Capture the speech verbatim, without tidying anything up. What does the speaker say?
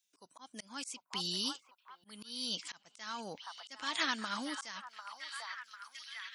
กบออบหนึ่งร้อยสิบปีมื้อนี้ข้าพเจ้าจะพาทานมาฮู้จัก